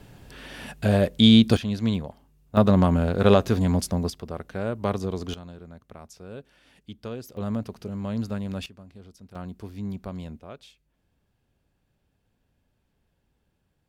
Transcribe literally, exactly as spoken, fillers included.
I to się nie zmieniło. Nadal mamy relatywnie mocną gospodarkę, bardzo rozgrzany rynek pracy i to jest element, o którym moim zdaniem nasi bankierzy centralni powinni pamiętać.